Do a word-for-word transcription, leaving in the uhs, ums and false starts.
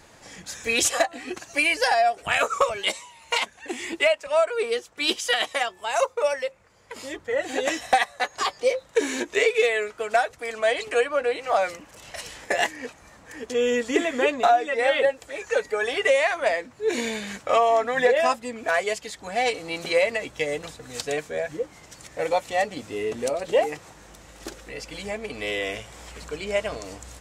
Spiser, spiser af røvhulle. Jeg tror, du vil spise af røvhulle. Det er pænt, det. Det kan du sgu nok bilde mig ind, du må du indrømme. Øh, lille mand, lille mand. Okay, den fik du sgu lige der, mand. Åh, nu vil jeg kraftigt... Nej, jeg skal sgu have en indianer i kano, som jeg sagde før. Yeah. Kan du godt fjerne dit uh, lort yeah. der. Men jeg skal lige have min... Uh, jeg skal lige have nogle